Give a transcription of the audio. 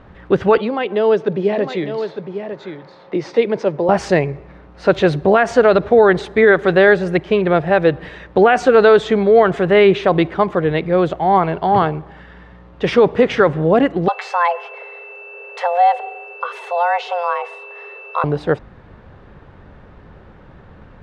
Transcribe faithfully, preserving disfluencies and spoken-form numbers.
with what you might know as the Beatitudes. Know as the Beatitudes. These statements of blessing, such as, blessed are the poor in spirit, for theirs is the kingdom of heaven. Blessed are those who mourn, for they shall be comforted. And it goes on and on to show a picture of what it looks like to live a flourishing life on this earth.